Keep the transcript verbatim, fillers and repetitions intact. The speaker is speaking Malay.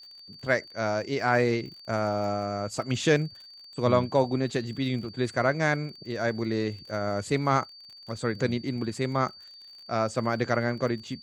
track uh, A I uh, submission. So kalau hmm. kau guna ChatGPT untuk tulis karangan, A I boleh uh, semak, oh, sorry turn it in boleh semak uh, sama ada karangan kau di,